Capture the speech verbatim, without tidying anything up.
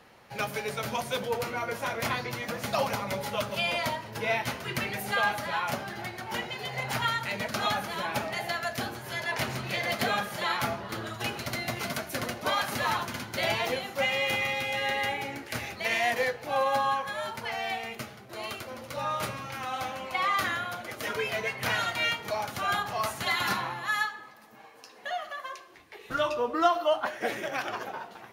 Nothing is impossible when I'm inside behind me, even slow down, unstoppable. Yeah, yeah, we bring the stars out, we bring the women in the cars and the cars out. Let's have a total celebration, get the doors out. We can do this until we pass out. Let it rain, let it pour away. We can go down until we hit the ground and pass out, pass out. Loco, loco.